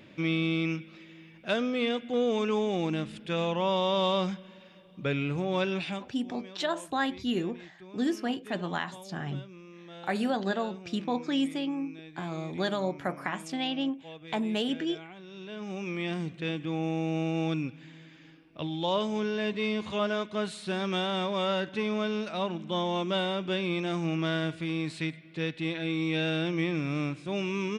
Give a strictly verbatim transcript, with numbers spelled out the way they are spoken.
أم يقولون افتراه بل هو الحق. People just like you lose weight for the last time. Are you a little people-pleasing, a little procrastinating, and maybe الله الذي خلق السماوات والأرض وما بينهما في ستة أيام ثم